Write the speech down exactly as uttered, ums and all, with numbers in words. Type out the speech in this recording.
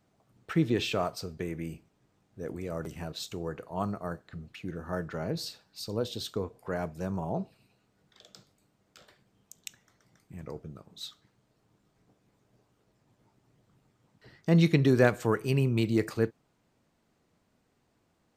previous shots of baby that we already have stored on our computer hard drives. So let's just go grab them all and open those. And you can do that for any media clip.